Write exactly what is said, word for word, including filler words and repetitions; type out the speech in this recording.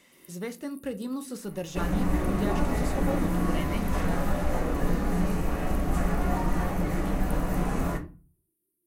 Известен предимно със съдържание, подходящо за свободното време.